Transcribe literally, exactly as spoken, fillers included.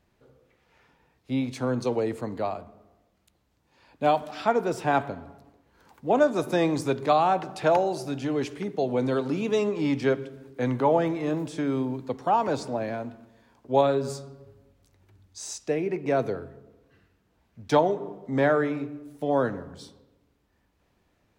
He turns away from God. Now, how did this happen? One of the things that God tells the Jewish people when they're leaving Egypt and going into the Promised Land was, stay together. Don't marry foreigners.